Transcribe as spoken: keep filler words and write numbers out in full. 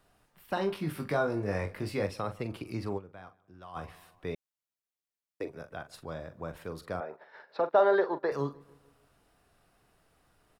Thank you for going there, because yes, I think it is all about life being. I think that that's where where Phil's going. So I've done a little bit.